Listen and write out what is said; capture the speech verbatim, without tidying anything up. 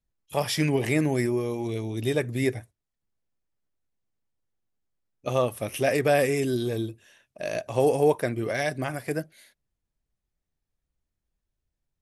خشين وغين و- و- وليله كبيره. اه، فتلاقي بقى ايه ال... ال- آه، هو هو كان بيبقى قاعد معانا كده.